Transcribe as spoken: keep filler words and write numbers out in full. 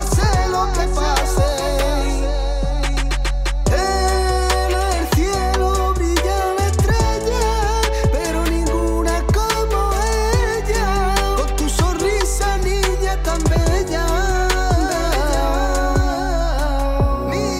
Pase lo que pase, en el cielo brilla la estrella, pero ninguna como ella, con tu sonrisa, niña tan bella. Mi